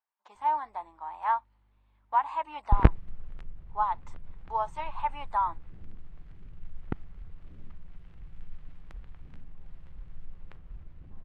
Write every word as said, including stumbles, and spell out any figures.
이렇게 사용한다는 거예요. What have you done? What? 무엇을 have you done?